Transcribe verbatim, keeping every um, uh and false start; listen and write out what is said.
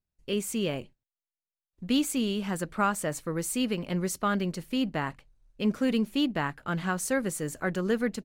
A C A. B C E has a process for receiving and responding to feedback, including feedback on how services are delivered to